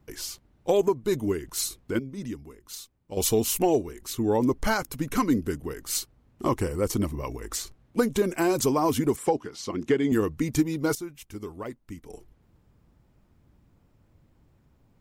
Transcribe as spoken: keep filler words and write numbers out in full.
All the big wigs, then medium wigs. Also small wigs who are on the path to becoming big wigs. Okay, that's enough about wigs. LinkedIn Ads allows you to focus on getting your B two B message to the right people.